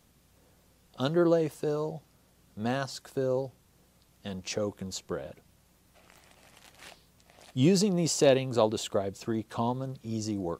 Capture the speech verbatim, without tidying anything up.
underlay fill, mask fill, and choke and spread. Using these settings, I'll describe three common, easy workflows.